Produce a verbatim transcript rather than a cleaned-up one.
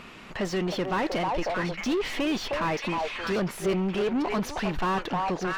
Persönliche Weiterentwicklung, die Fähigkeiten, die uns Sinn geben, uns privat und beruflich